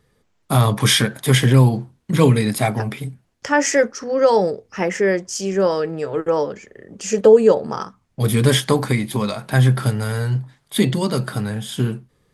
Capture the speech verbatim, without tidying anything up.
呃，不是，就是肉肉类的加工品。它是猪肉还是鸡肉、牛肉，就是都有吗？我觉得是都可以做的，但是可能最多的可能是